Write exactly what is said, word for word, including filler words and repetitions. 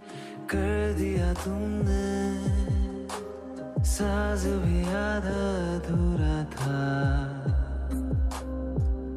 कर दिया तुमने, साज भी आधा अधूरा था।